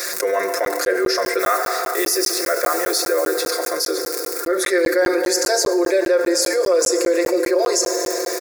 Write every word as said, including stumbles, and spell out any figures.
un peu moins de points que prévu au championnat, et c'est ce qui m'a permis aussi d'avoir le titre en fin de saison. Oui, parce qu'il y avait quand même du stress au-delà de la blessure, c'est que les concurrents, ils